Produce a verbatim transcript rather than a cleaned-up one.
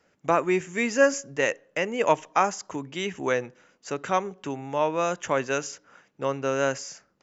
but with reasons that any of us could give when succumb to moral choices nonetheless